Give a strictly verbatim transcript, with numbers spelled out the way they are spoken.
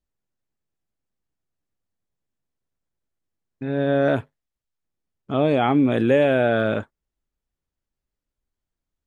اه. آه يا عم اللي هي